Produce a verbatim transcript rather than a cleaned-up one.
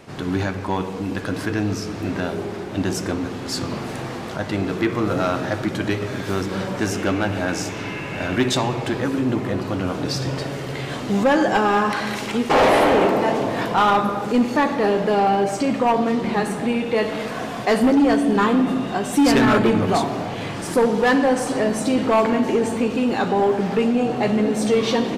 We have got the confidence in, the, in this government. So I think the people are happy today because this government has uh, reached out to every nook and corner of the state. Well, uh, if I say that, um, in fact, uh, the state government has created as many as nine uh, C N R D blocks. So when the uh, state government is thinking about bringing administration